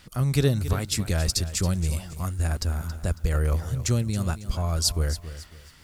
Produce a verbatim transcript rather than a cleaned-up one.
I'm going to invite you guys to join me on that uh, that burial. Join me on that pause where